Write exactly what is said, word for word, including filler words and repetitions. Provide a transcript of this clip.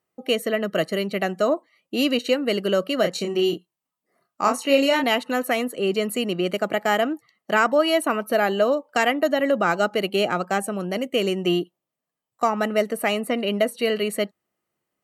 కేసులను ప్రచురించడంతో ఈ విషయం వెలుగులోకి వచ్చింది. ఆస్ట్రేలియా నేషనల్ సైన్స్ ఏజెన్సీ నివేదిక ప్రకారం రాబోయే సంవత్సరాల్లో కరెంటు ధరలు బాగా పెరిగే అవకాశం ఉందని తేలింది. Commonwealth science and industrial research